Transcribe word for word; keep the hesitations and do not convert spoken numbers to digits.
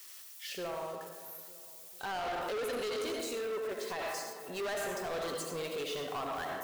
Schlag. Um, it was invented to protect U S intelligence communication online.